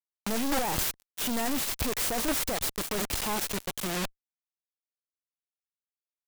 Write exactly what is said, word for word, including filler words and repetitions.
Nevertheless, she managed to take several steps before the catastrophe came.